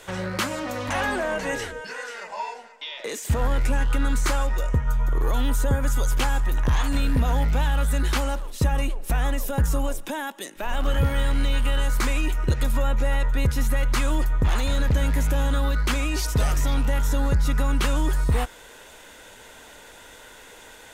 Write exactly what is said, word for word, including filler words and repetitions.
I love it. It's four o'clock and I'm sober. Room service, what's poppin'? I need more bottles and hold up, shawty. Fine as fuck, so what's poppin'? Vibe with a real nigga, that's me. Looking for a bad bitch, is that you? Money and a thing can start with me. Stacks on deck, so what you gon' do? Yeah.